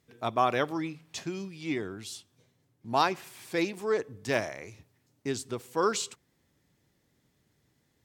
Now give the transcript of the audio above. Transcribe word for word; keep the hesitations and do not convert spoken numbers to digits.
about every two years, my favorite day is the first